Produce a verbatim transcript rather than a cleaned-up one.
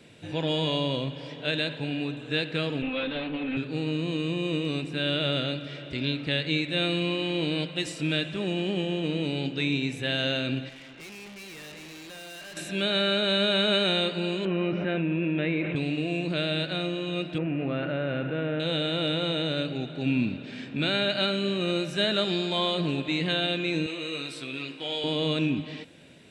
أخرى ألكم الذكر وله الأنثى تلك إذا قسمة ضيزى إن هي إلا أسماء سميتموها أنتم وآباؤكم ما أنزل الله بها من سلطان